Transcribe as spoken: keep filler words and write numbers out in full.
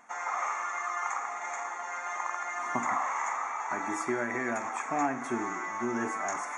I can see right here, I'm trying to do this as